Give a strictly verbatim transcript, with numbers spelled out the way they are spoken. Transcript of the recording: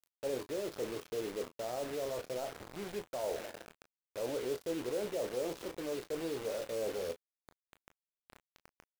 A presença do seu libertado ela será digital. Então, esse é um grande avanço que nós estamos é, é,